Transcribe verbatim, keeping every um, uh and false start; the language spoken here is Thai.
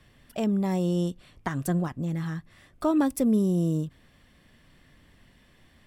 เอ็มในต่างจังหวัดเนี่ยนะคะก็มักจะมี